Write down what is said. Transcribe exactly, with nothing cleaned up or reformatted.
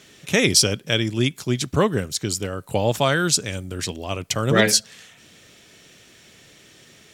case at, at elite collegiate programs because there are qualifiers and there's a lot of tournaments. Right.